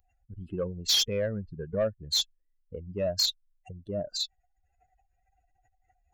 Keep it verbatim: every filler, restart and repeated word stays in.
but he could only stare into the darkness and guess and guess.